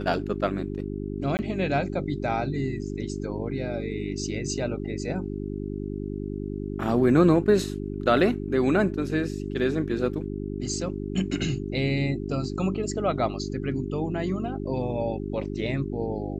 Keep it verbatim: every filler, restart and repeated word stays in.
totalmente. No, en general, capitales, de historia, de ciencia, lo que sea. Ah, bueno, no, pues dale, de una, entonces si quieres empieza tú. ¿Listo? eh, entonces, ¿cómo quieres que lo hagamos? ¿Te pregunto una y una o por tiempo?